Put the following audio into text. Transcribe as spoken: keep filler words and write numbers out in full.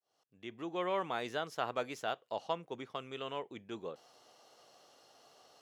ডিব্ৰুগড়ৰ মাইজান চাহ বাগিচাত অসম কবি সন্মিলনৰ উদ্যোগত